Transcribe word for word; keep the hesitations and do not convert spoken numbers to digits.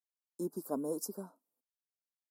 epigrammatiker,